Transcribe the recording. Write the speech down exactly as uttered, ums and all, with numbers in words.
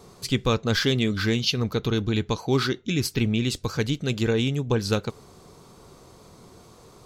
по отношению к женщинам, которые были похожи или стремились походить на героиню Бальзака.